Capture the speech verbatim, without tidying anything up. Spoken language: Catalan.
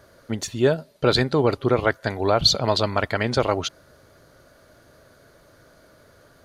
A migdia presenta obertures rectangulars amb els emmarcaments arrebossats.